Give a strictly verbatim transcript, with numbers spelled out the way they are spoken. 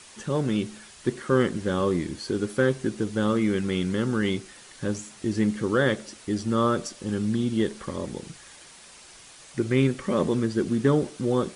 tell me the current value. So the fact that the value in main memory has is incorrect is not an immediate problem. The main problem is that we don't want